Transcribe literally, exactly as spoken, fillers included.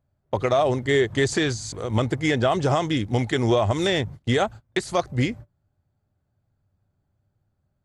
पकड़ा, उनके केसेस मंतकी अंजाम जहां भी मुमकिन हुआ हमने किया। इस वक्त भी